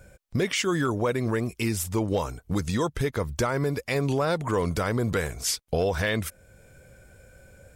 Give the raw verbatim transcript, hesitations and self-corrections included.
Make sure your wedding ring is the one with your pick of diamond and lab-grown diamond bands, all hand